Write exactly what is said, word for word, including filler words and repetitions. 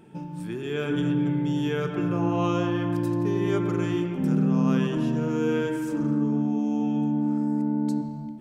Wer in mir bleibt, der bringt reiche